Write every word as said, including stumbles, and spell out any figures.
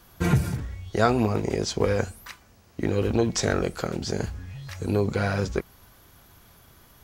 Young Money is where, you know, the new talent comes in, the new guys that